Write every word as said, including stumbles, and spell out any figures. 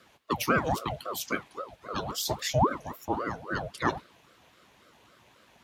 The trail has been constructed at the intersection of the four-rail town.